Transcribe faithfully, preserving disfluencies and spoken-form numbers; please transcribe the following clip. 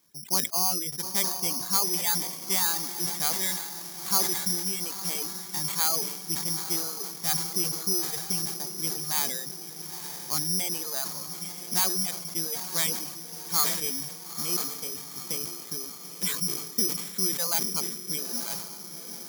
what all is affecting how we understand each other, how we communicate, and how we can do that to improve the things that really matter on many levels. Now we have to do it right, talking, maybe face to face through, through the laptop screen, but